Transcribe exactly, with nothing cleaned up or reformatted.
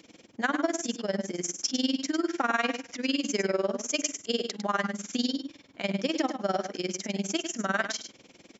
Number sequence is T two five three zero six eight one C and date of birth is twenty-sixth March